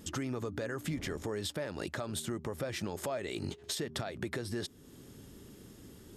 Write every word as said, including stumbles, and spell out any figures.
dream of a better future for his family comes through professional fighting. Sit tight because this